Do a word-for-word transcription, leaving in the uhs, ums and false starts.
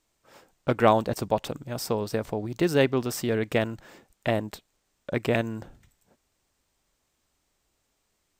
a ground at the bottom. Yeah, so therefore we disable this here again, and again